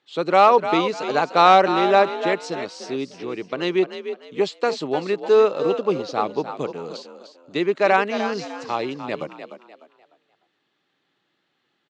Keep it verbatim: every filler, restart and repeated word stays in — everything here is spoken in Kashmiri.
سۄ درٛاو بیٚیِس اداکار لیلا چیٹسنس سۭتۍ جورِ بنٲوِتھ یۄس تس وُمرِ تہٕ رُتبہٕ حسابہٕ بٔڑ ٲس۔ دیوِکا رانی ہٕنٛز ژھایہِ نٮ۪بر۔